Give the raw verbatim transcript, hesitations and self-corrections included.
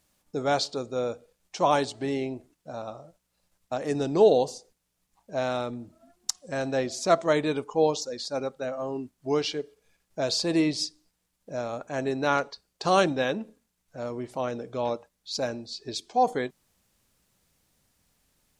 the rest of the tribes being uh, uh, in the north. Um, and they separated, of course. They set up their own worship uh, cities. Uh, and in that time then, uh, we find that God sends his prophet